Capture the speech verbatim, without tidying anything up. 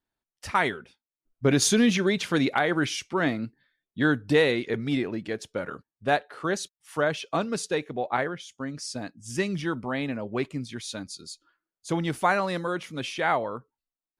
tired. But as soon as you reach for the Irish Spring, your day immediately gets better. That crisp, fresh, unmistakable Irish Spring scent zings your brain and awakens your senses. So when you finally emerge from the shower,